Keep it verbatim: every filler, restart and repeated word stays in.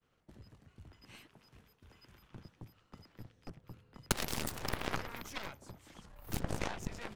Shots. Gas is in.